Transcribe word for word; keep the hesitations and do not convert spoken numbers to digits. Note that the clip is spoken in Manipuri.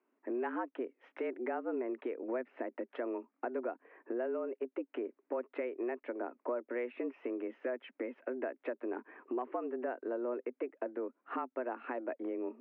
Nahaki state government ki website ta changu aduga lalon itikki pochai natraga corporation singi search page alda chatuna mafam da lalol itik adu hapara haiba yengu